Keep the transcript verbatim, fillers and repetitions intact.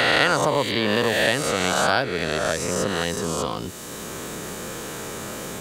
And on top of the middle fence on each side, we're going to be placing some lanterns on.